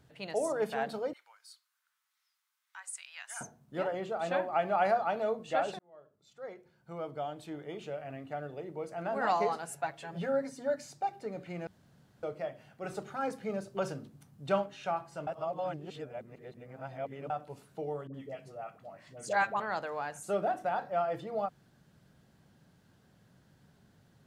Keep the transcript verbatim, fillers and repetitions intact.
Penis or if you're into ladyboys. I see. Yes. Yeah. You go to Asia. I sure. know. I know. I, have, I know sure, guys sure. who are straight who have gone to Asia and encountered ladyboys, and that we're all case, on a spectrum. You're you're expecting a penis. Okay, but a surprise penis. Listen, don't shock somebody before you get to that point. Strap on or otherwise. So that's that. Uh, if you want.